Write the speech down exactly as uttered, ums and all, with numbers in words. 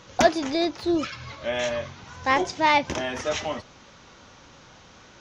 Ó ti dé two. thirty-five. seconds.